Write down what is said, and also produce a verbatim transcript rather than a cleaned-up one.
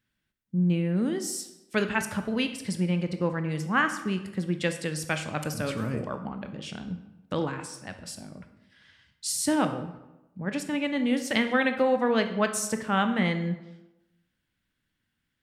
news for the past couple weeks because we didn't get to go over news last week because we just did a special episode right. for WandaVision, the last episode. So we're just going to get into news and we're going to go over like what's to come and